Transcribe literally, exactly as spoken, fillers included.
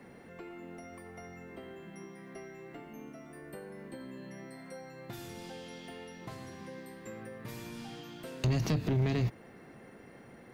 En este primer